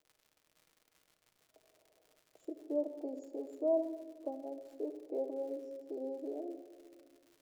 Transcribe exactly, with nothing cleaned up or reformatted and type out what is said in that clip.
четвертый сезон тамачи первая серия